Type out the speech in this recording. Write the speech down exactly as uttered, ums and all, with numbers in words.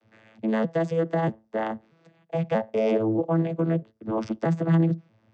Niin näyttää siltä, että ehkä E U on niin kuin nyt noussut tästä vähän niin kuin